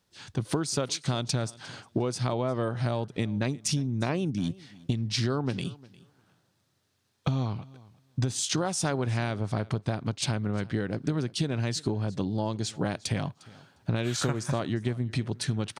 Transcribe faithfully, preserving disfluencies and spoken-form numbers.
The first such contest was, however, held in nineteen ninety in Germany. Oh, the stress I would have if I put that much time into my beard. There was a kid in high school who had the longest rat tail, and I just always thought, you're giving people too much